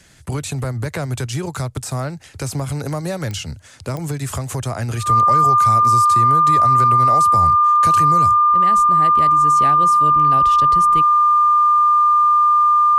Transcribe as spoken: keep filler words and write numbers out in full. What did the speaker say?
Brötchen beim Bäcker mit der Girocard bezahlen, das machen immer mehr Menschen. Darum will die Frankfurter Einrichtung Euro-Kartensysteme die Anwendungen ausbauen. Katrin Müller. Im ersten Halbjahr dieses Jahres wurden laut Statistik